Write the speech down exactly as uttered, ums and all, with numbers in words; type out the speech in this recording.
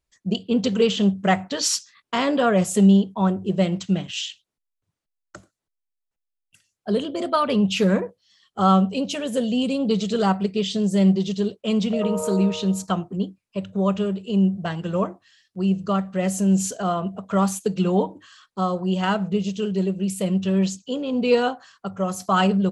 the integration practice, and our S M E on event mesh. A little bit about Incture. Um, Incture is a leading digital applications and digital engineering solutions company headquartered in Bangalore. We've got presence um, across the globe. Uh, we have digital delivery centers in India across five locations.